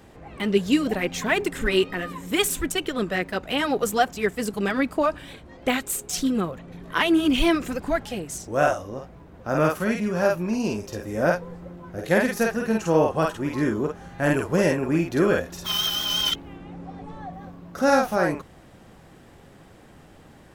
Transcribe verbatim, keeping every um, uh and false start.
And the you that I tried to create out of this reticulum backup and what was left of your physical memory core, that's T-Mode. I need him for the court case. Well, I'm afraid you have me, Tithia. I can't exactly control what we do and when we do it. Clarifying